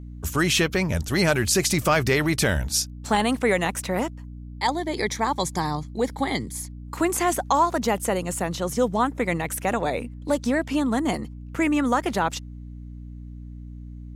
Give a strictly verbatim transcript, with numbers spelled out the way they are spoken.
Free shipping and three sixty-five day returns. Planning for your next trip? Elevate your travel style with Quince. Quince has all the jet-setting essentials you'll want for your next getaway, like European linen, premium luggage options.